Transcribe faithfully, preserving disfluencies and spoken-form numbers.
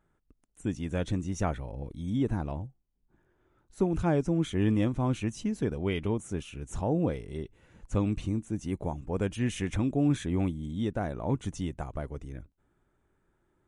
自己再趁机下手，以逸待劳。宋太宗时年方十七岁的魏州刺史曹伟，曾凭自己广博的知识，成功使用以逸待劳之计打败过敌人。